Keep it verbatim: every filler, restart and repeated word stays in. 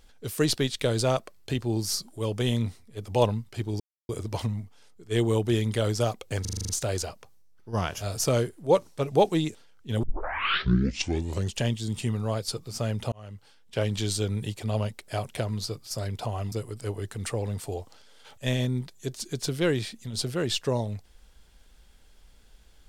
if free speech goes up, people's well-being at the bottom, people at the bottom, their well-being goes up and stays up. Right. Uh, so what? But what we, you know, all the things, changes in human rights at the same time, changes in economic outcomes at the same time that we're, that we're controlling for, and it's it's a very you know it's a very strong